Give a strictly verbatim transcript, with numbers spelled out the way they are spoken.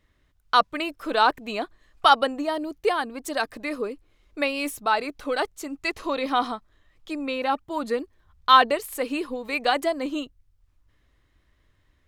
ਆਪਣੀ ਖ਼ੁਰਾਕ ਦੀਆਂ ਪਾਬੰਦੀਆਂ ਨੂੰ ਧਿਆਨ ਵਿੱਚ ਰੱਖਦੇ ਹੋਏ, ਮੈਂ ਇਸ ਬਾਰੇ ਥੋੜ੍ਹਾ ਚਿੰਤਤ ਹੋ ਰਿਹਾ ਹਾਂ ਕੀ ਮੇਰਾ ਭੋਜਨ ਆਰਡਰ ਸਹੀ ਹੋਵੇਗਾ ਜਾਂ ਨਹੀਂ।